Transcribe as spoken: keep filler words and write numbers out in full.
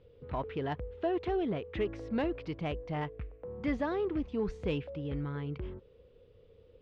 popular photoelectric smoke detector, designed with your safety in mind